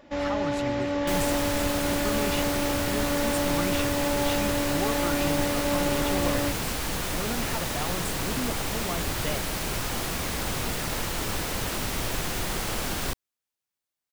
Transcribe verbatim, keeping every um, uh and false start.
powers you with insight, information, and inspiration to achieve your version of financial wellness. Learn how to balance living a full life today.